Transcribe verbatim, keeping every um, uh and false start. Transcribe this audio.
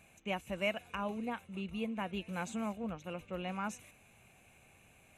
de acceder a una vivienda digna. Son algunos de los problemas